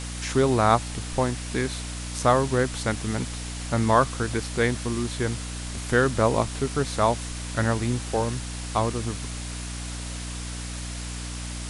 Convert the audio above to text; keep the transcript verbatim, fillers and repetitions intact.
shrill laugh to point this sour grape sentiment, and mark her disdain for Lucien, the fair Bella took herself and her lean form out of the room.